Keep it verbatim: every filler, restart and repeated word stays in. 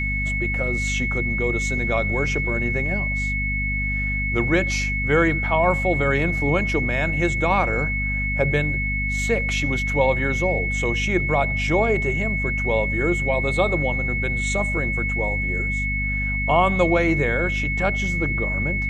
because she couldn't go to synagogue worship or anything else. The rich, very powerful, very influential man, his daughter had been sick. She was twelve years old. So she had brought joy to him for twelve years, while this other woman had been suffering for twelve years. On the way there, she touches the garment,